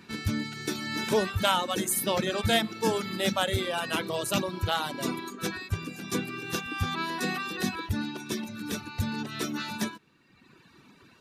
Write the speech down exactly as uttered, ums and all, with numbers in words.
Contava le storie lo tempo, ne parea una cosa lontana.